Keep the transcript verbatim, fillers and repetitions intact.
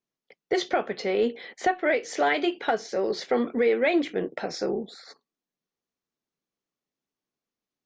This property separates sliding puzzles from rearrangement puzzles.